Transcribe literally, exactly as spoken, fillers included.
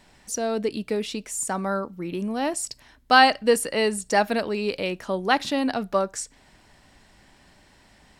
So the Eco Chic Summer Reading List, but this is definitely a collection of books